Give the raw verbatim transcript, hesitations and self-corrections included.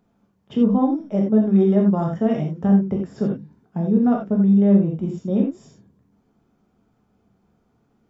Zhu Hong, Edmund William Barker, and Tan Teck Soon. Are you not familiar with these names?